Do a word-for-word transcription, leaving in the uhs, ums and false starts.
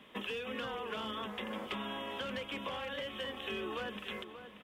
do no wrong. So Nicky boy, listen to what